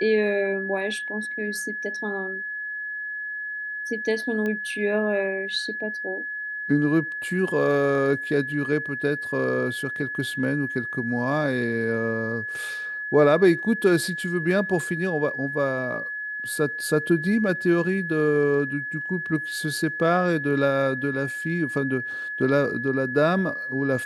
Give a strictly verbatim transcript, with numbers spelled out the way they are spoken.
Et euh, ouais, je pense que c'est peut-être un, c'est peut-être une rupture, euh, je sais pas trop. Une rupture euh, qui a duré peut-être euh, sur quelques semaines ou quelques mois. Et euh, voilà, bah écoute, euh, si tu veux bien, pour finir, on va, on va... Ça, ça te dit ma théorie de, du, du couple qui se sépare et de la, de la fille, enfin de, de la, de la dame ou la